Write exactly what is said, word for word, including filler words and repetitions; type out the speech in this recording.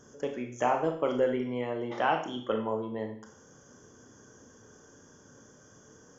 caracteritzada per la linealitat i pel moviment.